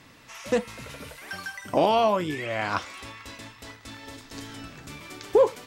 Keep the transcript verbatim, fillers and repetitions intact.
Oh, yeah. Woo!